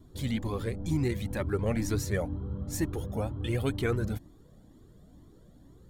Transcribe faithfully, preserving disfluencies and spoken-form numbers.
équilibrerait inévitablement les océans. C'est pourquoi les requins ne devraient